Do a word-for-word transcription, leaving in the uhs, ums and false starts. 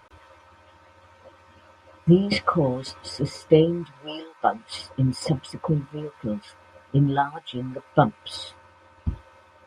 These caused sustained wheel bumps in subsequent vehicles, enlarging the bumps.